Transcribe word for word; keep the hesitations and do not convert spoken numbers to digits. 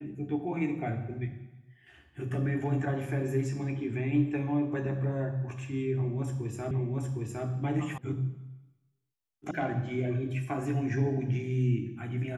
Eu tô corrido, cara, também. Eu também vou entrar de férias aí semana que vem, então vai dar pra curtir algumas coisas, sabe? Algumas coisas, sabe? Mas deixa eu, cara, de a gente fazer um jogo de adivinhação